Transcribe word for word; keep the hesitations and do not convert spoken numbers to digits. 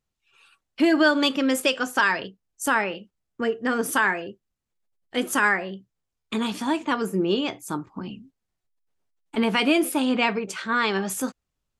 Who will make a mistake? Oh, sorry. Sorry. Wait, no, sorry. It's sorry. And I feel like that was me at some point. And if I didn't say it every time, I was still